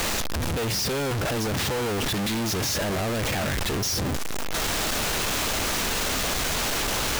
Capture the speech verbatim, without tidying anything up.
They serve as a foil to Jesus and other characters.